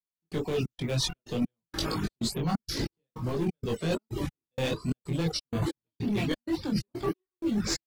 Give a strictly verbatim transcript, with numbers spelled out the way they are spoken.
και ο κόσμος σιγά σιγά το νέο σύστημα. Μπορούμε εδώ πέρα ε, να επιλέξουμε.